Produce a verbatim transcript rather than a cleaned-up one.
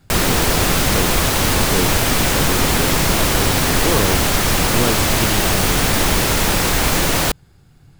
world was